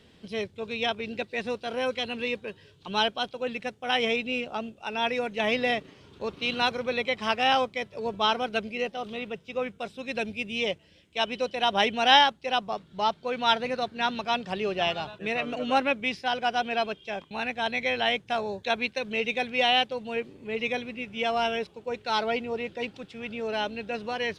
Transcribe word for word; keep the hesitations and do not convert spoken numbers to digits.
क्योंकि ये आप इनके पैसे उतर रहे हो क्या नाम से, ये हमारे पास तो कोई लिखत पढ़ाई है ही नहीं, हम अनाड़ी और जाहिल है। वो तीन लाख रुपए लेके खा गया, वो कहते वो बार बार धमकी देता है। और मेरी बच्ची को भी परसों की धमकी दी है कि अभी तो तेरा भाई मरा है, अब तेरा बाप को भी मार देंगे तो अपने आप मकान खाली हो जाएगा। मेरे उम्र में बीस साल का था मेरा बच्चा, खाने खाने के लायक था वो। अभी तक मेडिकल भी आया तो मेडिकल भी नहीं दिया हुआ है, इसको कोई कार्रवाई नहीं हो रही है, कहीं कुछ भी नहीं हो रहा है। हमने दस बार एस